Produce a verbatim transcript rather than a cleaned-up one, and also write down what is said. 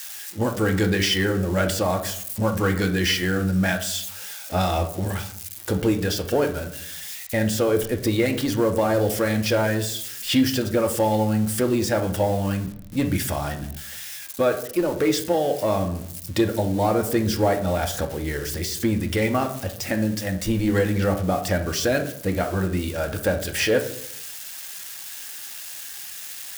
weren't very good this year, and the Red Sox weren't very good this year, and the Mets uh, were a complete disappointment. And so if, if the Yankees were a viable franchise, Houston's got a following, Phillies have a following, you'd be fine. But, you know, baseball um, did a lot of things right in the last couple of years. They speed the game up. Attendance and T V ratings are up about ten percent. They got rid of the uh, defensive shift.